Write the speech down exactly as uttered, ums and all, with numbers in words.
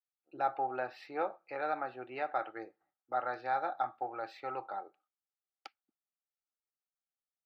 La població era de majoria berber, barrejada amb població local.